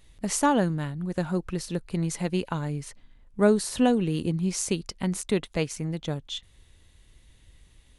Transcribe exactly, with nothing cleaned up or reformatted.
A sallow man with a hopeless look in his heavy eyes rose slowly in his seat and stood facing the judge.